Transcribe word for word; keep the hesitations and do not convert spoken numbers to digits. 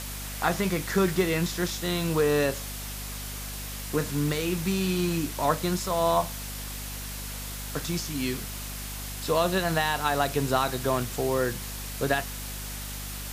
I think it could get interesting with with maybe Arkansas or T C U. So other than that, I like Gonzaga going forward, but that